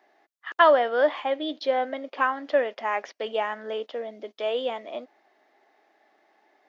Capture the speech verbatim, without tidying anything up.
However, heavy German counterattacks began later in the day and in